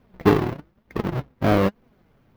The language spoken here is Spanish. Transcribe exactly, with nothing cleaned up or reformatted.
que, que a ver,